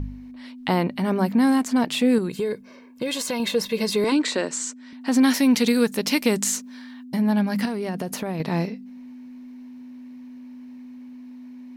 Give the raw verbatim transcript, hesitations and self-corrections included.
And and I'm like, no, that's not true. You're you're just anxious because you're anxious. It has nothing to do with the tickets. And then I'm like, oh yeah, that's right. I